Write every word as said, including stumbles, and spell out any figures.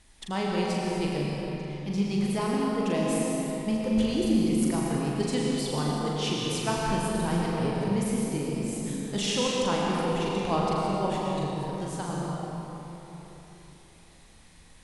My way to the figure, and in examining the dress, made the pleasing discovery that it was one of the cheapest wrappers that I had made for Missus Diggs a short time before she departed for Washington.